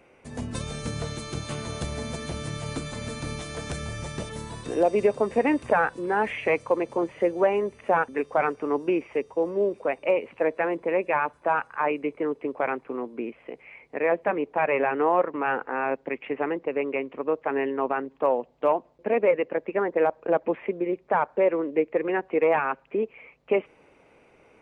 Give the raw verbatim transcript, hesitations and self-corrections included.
La videoconferenza nasce come conseguenza del quarantuno bis e comunque è strettamente legata ai detenuti in quarantuno bis. In realtà mi pare la norma eh, precisamente venga introdotta nel novantotto, prevede praticamente la, la possibilità per un, determinati reati che